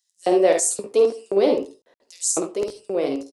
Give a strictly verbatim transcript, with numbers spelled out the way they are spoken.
then there's something in the wind. There's something in the wind.